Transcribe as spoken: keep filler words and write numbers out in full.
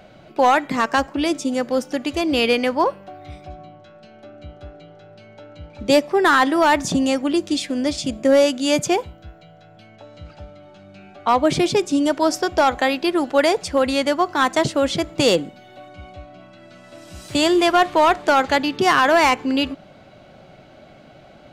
পর ঢাকা খুলে ঝিঙে পোস্তটিকে নেড়ে নেব। দেখুন আলু আর ঝিঙেগুলি কি সুন্দর সিদ্ধ হয়ে গিয়েছে। অবশেষে ঝিঙে পোস্ত তরকারিটির উপরে ছড়িয়ে দেব কাঁচা সর্ষের তেল। তেল দেবার পর তরকারিটি আরও এক মিনিট